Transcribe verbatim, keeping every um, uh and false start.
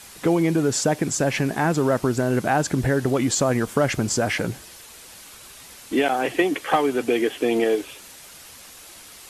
going into the second session as a representative as compared to what you saw in your freshman session? Yeah, I think probably the biggest thing is